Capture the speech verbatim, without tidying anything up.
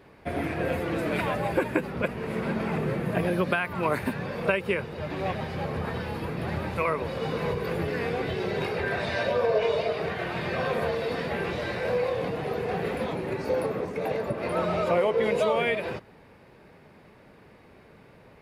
I gotta go back more. Thank you. Adorable. So I hope you enjoyed.